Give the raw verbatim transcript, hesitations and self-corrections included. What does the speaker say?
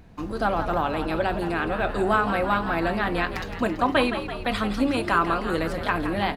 พูดตลอดตลอดอะไรเงี้ยเวลามีงานว่าแบบเออว่างไหมว่างไหมแล้วงานเนี้ยเหมือนต้องไปไปทำที่อเมริกามั้งหรืออะไรสักอย่างนึงนี่แหละ